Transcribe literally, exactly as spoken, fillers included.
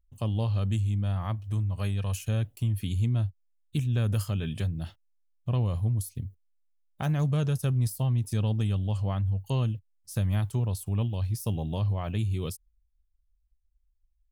الله بهما عبد غير شاك فيهما إلا دخل الجنة. رواه مسلم. عن عبادة بن الصامت رضي الله عنه قال: سمعت رسول الله صلى الله عليه وسلم